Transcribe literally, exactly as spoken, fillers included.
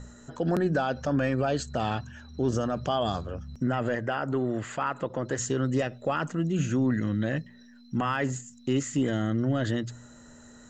A comunidade também vai estar usando a palavra. Na verdade, o fato aconteceu no dia quatro de julho, né? Mas esse ano a gente